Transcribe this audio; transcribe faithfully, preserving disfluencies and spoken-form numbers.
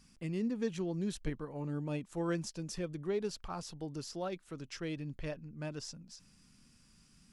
An individual newspaper owner might, for instance, have the greatest possible dislike for the trade in patent medicines.